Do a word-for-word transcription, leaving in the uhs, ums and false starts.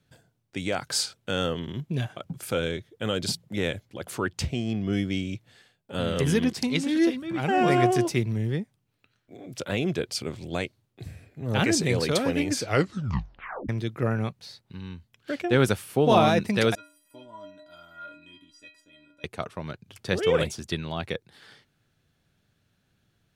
the yucks um, no. for, and I just, yeah, like for a teen movie. Um, is it a teen is movie? Is it a teen movie? I don't well, think it's a teen movie. It's aimed at sort of late, well, I, I guess early so. twenties. I think it's aimed at grown-ups. Mm. There was a full-on, well, I think there was I, a full-on uh, nudie sex scene that they cut from it. Test really? audiences didn't like it.